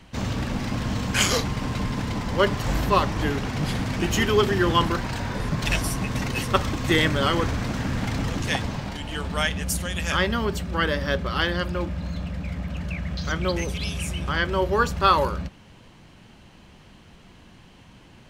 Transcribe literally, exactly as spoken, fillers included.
What the fuck, dude? Did you deliver your lumber? Yes. Damn it, I would... Okay, dude, you're right. It's straight ahead. I know it's right ahead, but I have no... I have no... Take it easy. I have no horsepower.